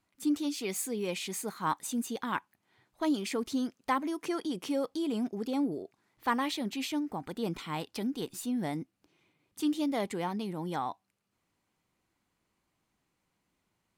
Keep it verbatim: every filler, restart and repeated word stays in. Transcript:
今天是四月十四号，星期二，欢迎收听 W Q E Q 一零五点五 法拉盛之声广播电台整点新闻。今天的主要内容有：